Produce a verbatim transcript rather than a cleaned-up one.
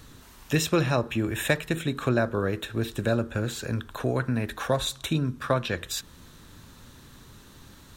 This will help you effectively collaborate with developers and coordinate cross-team projects.